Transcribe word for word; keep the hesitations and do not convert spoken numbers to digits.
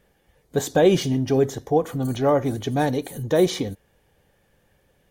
Vespasian enjoyed support from the majority of the Germanic and Dacian.